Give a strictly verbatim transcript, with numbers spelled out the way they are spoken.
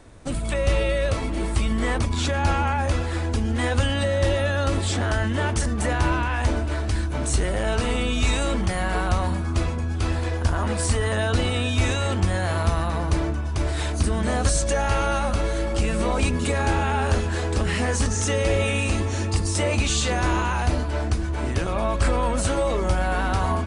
Hesitate to take a shot.